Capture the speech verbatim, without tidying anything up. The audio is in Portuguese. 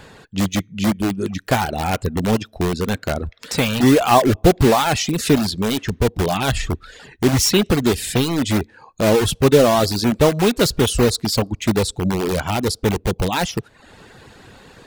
de, de, de, de, de caráter, de um monte de coisa, né, cara? Sim. E a, o populacho, infelizmente, o populacho, ele sempre defende uh, os poderosos. Então, muitas pessoas que são tidas como erradas pelo populacho